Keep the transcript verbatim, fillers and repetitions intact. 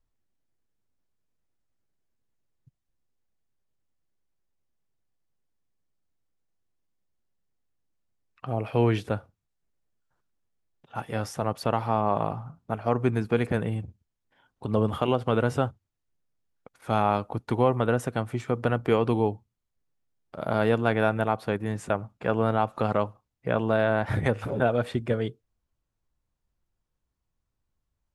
على الحوش ده. لا يا اسطى، انا بصراحه أنا الحوار بالنسبه لي كان ايه. كنا بنخلص مدرسه، فكنت جوه المدرسه كان في شويه بنات بيقعدوا جوه. آه يلا يا جدعان نلعب صيادين السمك، يلا نلعب كهربا، يلا يا يلا نلعب في الجميع.